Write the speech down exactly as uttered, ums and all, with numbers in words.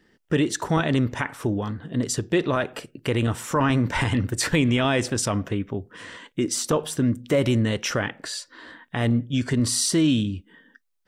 but it's quite an impactful one. And it's a bit like getting a frying pan between the eyes for some people. It stops them dead in their tracks. And you can see